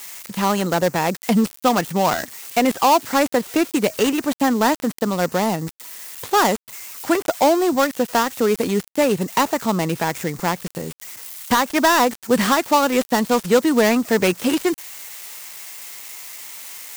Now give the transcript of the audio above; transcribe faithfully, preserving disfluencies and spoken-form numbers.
Italian leather bags, and so much more. And it's all priced at fifty to eighty percent less than similar brands. Plus, Quince only works with factories that use safe and ethical manufacturing practices. Pack your bags with high-quality essentials you'll be wearing for vacation.